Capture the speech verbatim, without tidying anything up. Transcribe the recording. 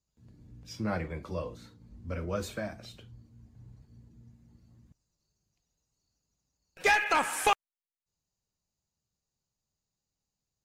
It's not even close, but it was fast. Get the fuck!